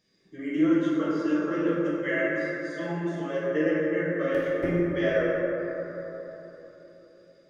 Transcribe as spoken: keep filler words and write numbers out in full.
Videos specifically of the band's songs were directed by Tim Barrett.